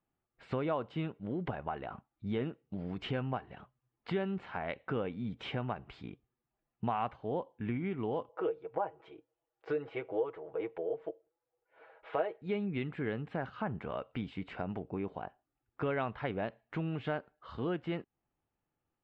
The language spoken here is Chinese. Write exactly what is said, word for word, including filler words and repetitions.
索要金五百万两，银五千万两，绢彩各一千万匹，马驮、驴骡各以万计，尊其国主为伯父。凡燕云之人在汉者，必须全部归还，割让太原、中山、河间